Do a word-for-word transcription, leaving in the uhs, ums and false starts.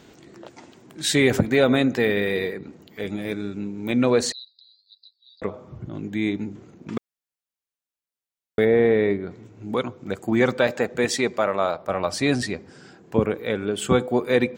Sí, efectivamente, en el mil novecientos fue, bueno, descubierta esta especie para la, para la ciencia por el sueco Erik